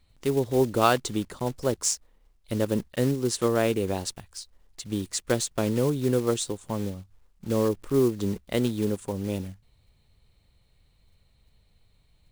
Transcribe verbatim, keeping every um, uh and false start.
They will hold God to be complex and of an endless variety of aspects, to be expressed by no universal formula, nor approved in any uniform manner.